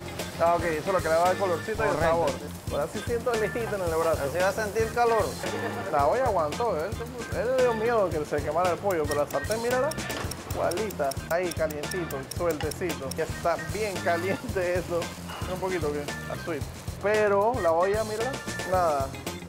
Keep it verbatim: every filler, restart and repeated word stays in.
Ah, ok, eso es lo que le va a dar colorcito. Correcto. Y el sabor. Ahora sí siento el lejito en el brazo. Así va a sentir calor. La olla aguantó, él, él le dio miedo que se quemara el pollo, pero la sartén, mírala, igualita. Ahí, calientito, sueltecito. Ya está bien caliente eso. Un poquito, que a sweet. Pero la olla, mírala, nada.